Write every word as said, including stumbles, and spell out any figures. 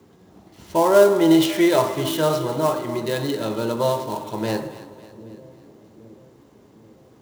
Foreign Ministry officials were not immediately available for comment.